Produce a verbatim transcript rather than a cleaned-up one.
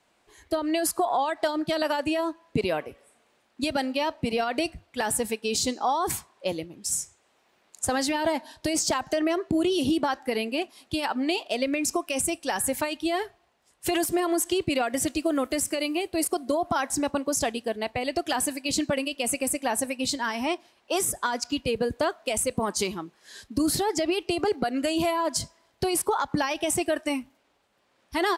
तो हमने उसको और टर्म क्या लगा दिया, पीरियोडिक। ये बन गया पीरियोडिक क्लासिफिकेशन ऑफ एलिमेंट्स। समझ में आ रहा है? तो इस चैप्टर में हम पूरी यही बात करेंगे कि हमने एलिमेंट्स को कैसे क्लासिफाई किया है, फिर उसमें हम उसकी पीरियोडिसिटी को नोटिस करेंगे। तो इसको दो पार्ट्स में अपन को स्टडी करना है। पहले तो क्लासिफिकेशन पढ़ेंगे, कैसे कैसे क्लासिफिकेशन आए हैं, इस आज की टेबल तक कैसे पहुंचे हम। दूसरा, जब ये टेबल बन गई है आज, तो इसको अप्लाई कैसे करते हैं, है ना।